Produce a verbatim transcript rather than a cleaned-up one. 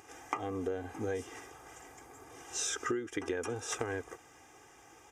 and uh, they screw together. Sorry.